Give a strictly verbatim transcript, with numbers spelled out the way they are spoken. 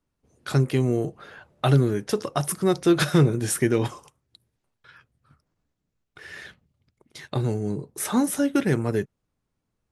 関係もあるので、ちょっと熱くなっちゃうからなんですけど、あの、さんさいぐらいまで